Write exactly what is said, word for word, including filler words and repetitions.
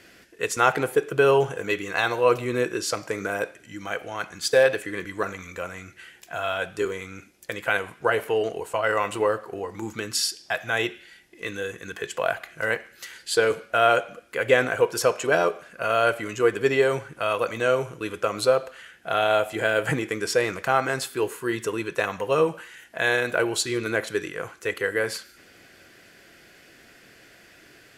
it's not going to fit the bill, and maybe an analog unit is something that you might want instead if you're going to be running and gunning, uh, doing any kind of rifle or firearms work or movements at night in the in the pitch black. All right. So uh, again, I hope this helped you out. Uh, if you enjoyed the video, uh, let me know. Leave a thumbs up. Uh, if you have anything to say in the comments, feel free to leave it down below. And I will see you in the next video. Take care, guys.